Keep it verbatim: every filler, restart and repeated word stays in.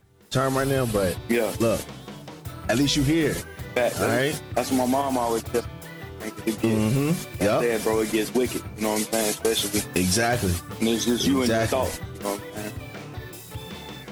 term right now, but yeah, look, at least you here. Fact, all right. That's what my mom always said. Mm-hmm. Yep. Said, bro, it gets wicked. You know what I'm saying? Especially exactly. And it's just you exactly. and your thoughts. You know what I'm saying?